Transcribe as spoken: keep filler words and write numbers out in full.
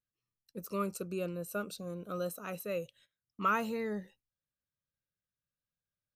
It's going to be an assumption unless I say, my hair